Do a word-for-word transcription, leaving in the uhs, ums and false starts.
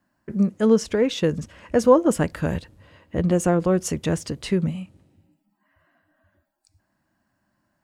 illustrations as well as I could, and as our Lord suggested to me.